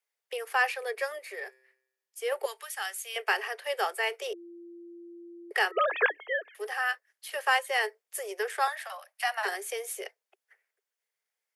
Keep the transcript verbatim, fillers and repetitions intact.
并发生了争执，结果不小心把他推倒在地。赶扶他，却发现自己的双手沾满了鲜血。